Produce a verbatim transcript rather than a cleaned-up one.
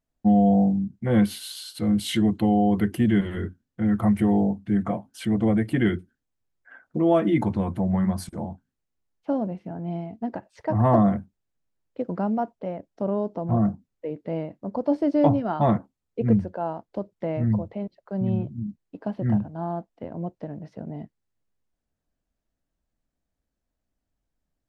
もうね、し仕事できる、えー環境っていうか、仕事ができる。これはいいことだと思いますよ。そうですよね。なんか資格とかはい。結構頑張って取ろうと思っはい。ていて、まあ今年中あ、にははい。いくつうん。か取って、こううん。転職うにん。活かせたらうん。なって思ってるんですよね。